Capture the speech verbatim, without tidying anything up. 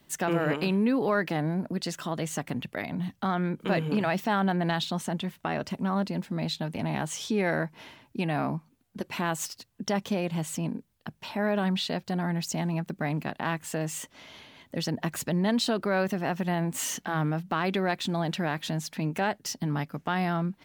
discover mm-hmm. a new organ, which is called a second brain. Um, but, mm-hmm. you know, I found on the National Center for Biotechnology Information of the N I S here, you know, the past decade has seen a paradigm shift in our understanding of the brain-gut axis. There's an exponential growth of evidence um, of bidirectional interactions between gut and microbiome.